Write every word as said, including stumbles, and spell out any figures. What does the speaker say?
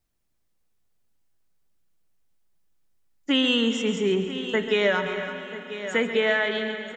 Sí, sí, sí, se queda, se queda ahí.